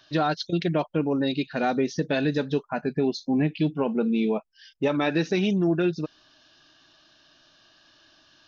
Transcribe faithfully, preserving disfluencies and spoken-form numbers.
जो आजकल के डॉक्टर बोल रहे हैं कि खराब है, इससे पहले जब जो खाते थे उस उन्हें क्यों प्रॉब्लम नहीं हुआ? या मैदे से ही नूडल्स